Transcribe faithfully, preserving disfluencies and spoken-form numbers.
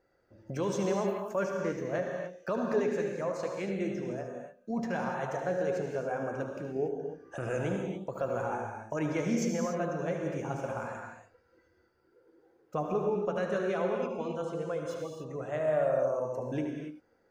जो cinema first day जो है कम कलेक्शन किया और सेकेंड डे जो है उठ रहा है, ज़्यादा कलेक्शन कर रहा है, मतलब कि वो रनिंग पकड़ रहा है, और यही सिनेमा का जो है इतिहास रहा है। तो आप लोगों को पता चल गया होगा कि कौन सा सिनेमा इस वक्त जो है पब्लिक